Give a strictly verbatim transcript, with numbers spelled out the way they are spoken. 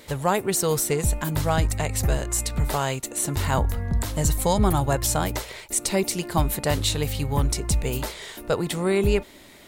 the right resources and right experts to provide some help. There's a form on our website. It's totally confidential if you want it to be, but we'd really